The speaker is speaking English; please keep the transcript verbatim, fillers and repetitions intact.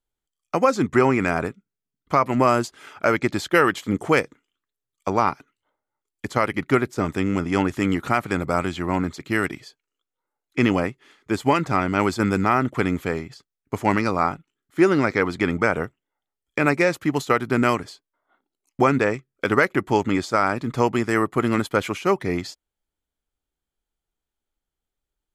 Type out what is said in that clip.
I wasn't brilliant at it. Problem was, I would get discouraged and quit. A lot. It's hard to get good at something when the only thing you're confident about is your own insecurities. Anyway, this one time I was in the non-quitting phase, performing a lot, feeling like I was getting better, and I guess people started to notice. One day, a director pulled me aside and told me they were putting on a special showcase